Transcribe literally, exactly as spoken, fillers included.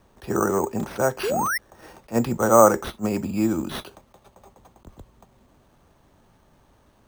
bacterial infection, antibiotics may be used.